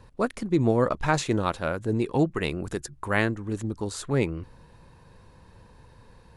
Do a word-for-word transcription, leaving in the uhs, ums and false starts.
What could be more appassionata than the opening with its grand rhythmical swing?